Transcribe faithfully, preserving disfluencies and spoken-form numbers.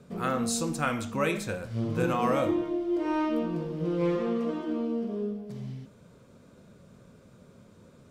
and sometimes greater than our own.